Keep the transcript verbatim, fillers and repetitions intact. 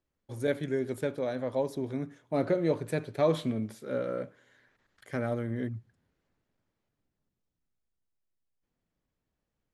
sehr viele Rezepte einfach raussuchen. Und dann können wir auch Rezepte tauschen und äh, keine Ahnung.